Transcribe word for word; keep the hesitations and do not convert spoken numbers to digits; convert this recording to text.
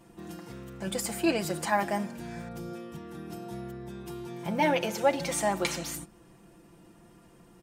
So just a few leaves of tarragon. And there it is, ready to serve with some